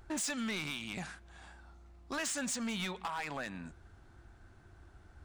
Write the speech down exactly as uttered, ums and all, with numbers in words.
Listen to me. Listen to me, you island.